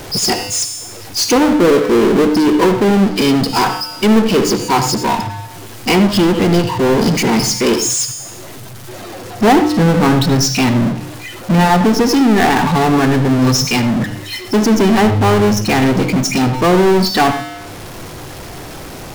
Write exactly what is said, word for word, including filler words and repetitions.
sets. Store vertically with the open end up indicates if possible, and keep in a cool and dry space. Let's move on to the scanner. Now, this isn't your at-home run-of-the-mill scanner. This is a high-quality scanner that can scan photos, documents,